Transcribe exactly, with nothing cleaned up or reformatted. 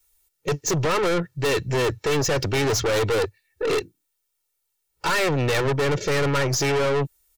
it's a bummer that, that things have to be this way, but it, I have never been a fan of Mike Zero.